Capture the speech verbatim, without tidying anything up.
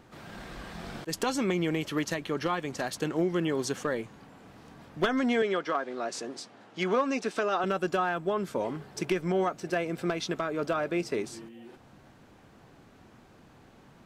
This doesn't mean you'll need to retake your driving test, and all renewals are free. When renewing your driving licence, you will need to fill out another Diab one form to give more up-to-date information about your diabetes.